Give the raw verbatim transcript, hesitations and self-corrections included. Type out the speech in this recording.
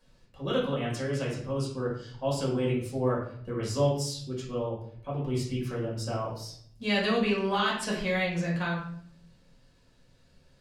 political answers. I suppose we're also waiting for the results, which will probably speak for themselves. Yeah, there will be lots of hearings in Congress.